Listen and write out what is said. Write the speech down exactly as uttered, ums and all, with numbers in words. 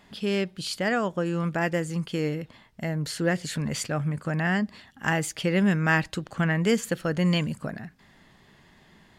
که بیشتر آقایون بعد از اینکه صورتشون اصلاح میکنن از کرم مرطوب کننده استفاده نمیکنن.